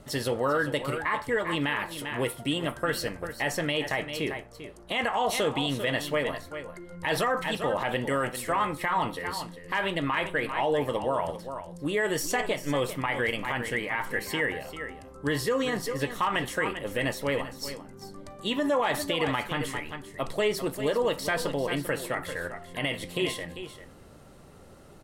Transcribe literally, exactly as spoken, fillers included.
is a word that could accurately match with being a person with S M A type two, and also being Venezuelan. As our people have endured strong challenges, having to migrate all over the world, we are the second most migrating country after Syria. Resilience is a common trait of Venezuelans. Even though I've stayed in my country, a place with little accessible infrastructure and education,